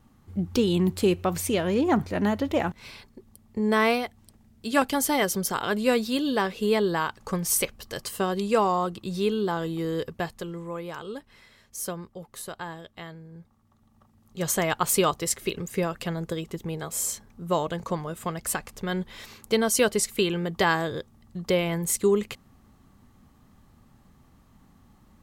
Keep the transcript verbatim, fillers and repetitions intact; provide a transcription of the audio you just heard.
din typ av serie egentligen, är det det? Nej, jag kan säga som så här att jag gillar hela konceptet, för att jag gillar ju Battle Royale som också är en, jag säger asiatisk film för jag kan inte riktigt minnas var den kommer ifrån exakt, men det är en asiatisk film där det är en skol